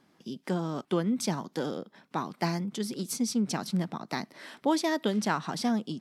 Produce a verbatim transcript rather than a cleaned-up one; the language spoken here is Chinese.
一个趸缴的保单，就是一次性缴清的保单。不过现在趸缴好像已